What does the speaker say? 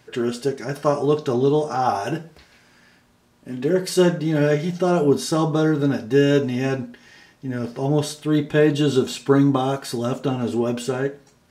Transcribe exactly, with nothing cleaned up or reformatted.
characteristic I thought looked a little odd. And Derek said, you know, he thought it would sell better than it did, and he had, you know, almost three pages of Springboks left on his website.